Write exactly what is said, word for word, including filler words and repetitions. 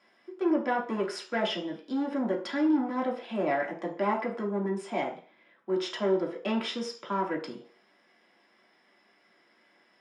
Something about the expression of even the tiny knot of hair at the back of the woman's head, which told of anxious poverty.